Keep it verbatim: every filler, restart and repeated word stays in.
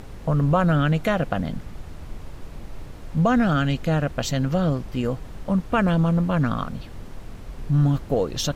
on banaanikärpänen. Banaanikärpäsen valtio on Panaman banaani. Makoisa